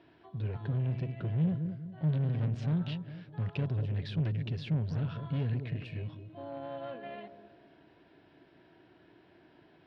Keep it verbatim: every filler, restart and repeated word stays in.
de la communauté de communes en deux mille vingt-cinq dans le cadre d'une action d'éducation aux arts et à la culture.